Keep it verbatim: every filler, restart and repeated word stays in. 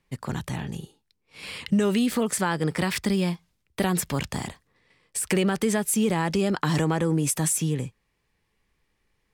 nekonatelný. Nový Volkswagen Crafter je transportér s klimatizací, rádiem a hromadou místa síly.